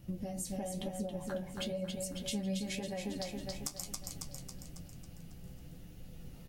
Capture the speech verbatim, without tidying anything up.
best friend of Walker, James Jimmy Trivett.